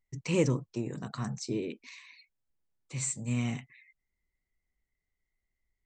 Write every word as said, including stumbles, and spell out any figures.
程度っていうような感じですね。